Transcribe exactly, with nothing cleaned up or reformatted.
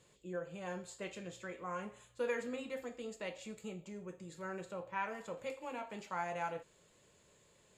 your hem stitch in a straight line. So there's many different things that you can do with these learn to sew patterns. So pick one up and try it out.